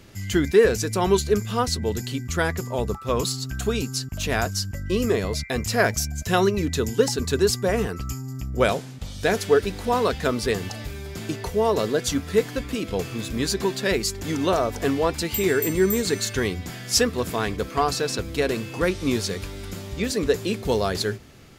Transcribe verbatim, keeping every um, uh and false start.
Truth is, it's almost impossible to keep track of all the posts, tweets, chats, emails, and texts telling you to listen to this band. Well, that's where Equala comes in. Equala lets you pick the people whose musical taste you love and want to hear in your music stream, simplifying the process of getting great music. Using the equalizer,